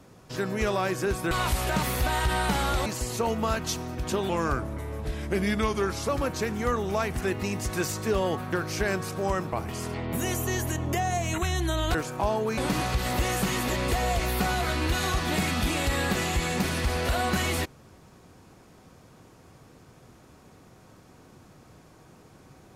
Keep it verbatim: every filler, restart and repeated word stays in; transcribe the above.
And realizes there's so much to learn. And you know, there's so much in your life that needs to still be transformed by. This is the day when the there's always this is the day for a new beginning. Amazing.